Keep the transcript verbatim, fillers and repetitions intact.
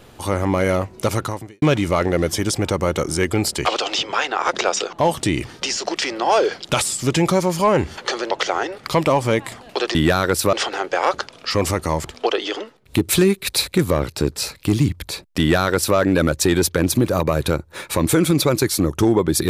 Herr Meier, da verkaufen wir immer die Wagen der Mercedes-Mitarbeiter sehr günstig. Aber doch nicht meine A-Klasse. Auch die. Die ist so gut wie neu. Das wird den Käufer freuen. Können wir noch klein? Kommt auch weg. Oder die Jahreswagen von Herrn Berg? Schon verkauft. Oder Ihren? Gepflegt, gewartet, geliebt. Die Jahreswagen der Mercedes-Benz-Mitarbeiter. Vom fünfundzwanzigsten Oktober bis